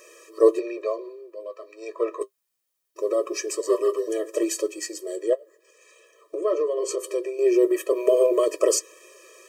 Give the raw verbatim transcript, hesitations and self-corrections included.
rodinný dom, bolo tam niekoľko škoda, tuším sa zhodlo nejak tristo tisíc v médiách. Uvažovalo sa vtedy, že by v tom mohol mať prst